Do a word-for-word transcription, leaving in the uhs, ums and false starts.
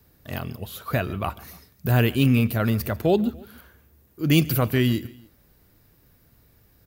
än oss själva. Det här är ingen Karolinska podd. Och det är inte för att vi